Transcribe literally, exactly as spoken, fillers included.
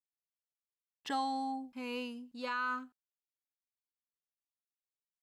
周黑鸭